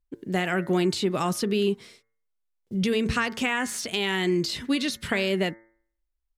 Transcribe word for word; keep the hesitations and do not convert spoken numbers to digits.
that are going to also be doing podcasts. And we just pray that